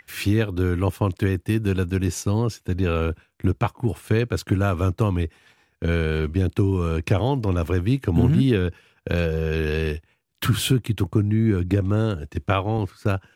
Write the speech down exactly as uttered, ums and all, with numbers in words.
fier de l'enfant que tu as été, de l'adolescent, c'est-à-dire euh, le parcours fait, parce que là, vingt ans, mais euh, bientôt euh, quarante dans la vraie vie, comme on mm-hmm. dit, euh, euh, tous ceux qui t'ont connu, euh, gamin, tes parents, tout ça,